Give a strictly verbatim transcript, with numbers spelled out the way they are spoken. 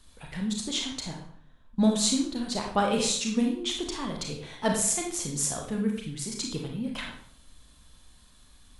Returned to the chateau, Monsieur Darzac, by a strange fatality, absents himself and refuses to give any account.